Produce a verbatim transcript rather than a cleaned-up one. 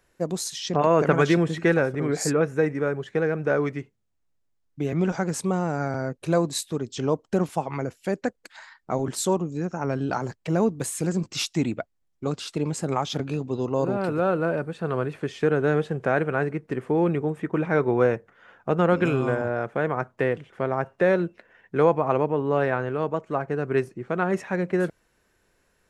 بص الشركه اه طب بتعملها ما دي عشان تجيب مشكله، دي فلوس. بيحلوها ازاي؟ دي بقى مشكله جامده قوي دي. بيعملوا حاجه اسمها كلاود ستورج، اللي هو بترفع ملفاتك او الصور والفيديوهات على ال... على الكلاود، بس لازم تشتري بقى، اللي هو تشتري مثلا عشرة جيجا بدولار لا وكده. لا لا يا باشا، انا ماليش في الشراء ده يا باشا، انت عارف انا عايز اجيب تليفون يكون فيه كل حاجه جواه. انا راجل اه. آه، فاهم، عتال، فالعتال اللي هو بقى على باب الله يعني، اللي هو بطلع كده برزقي، فانا عايز حاجه كده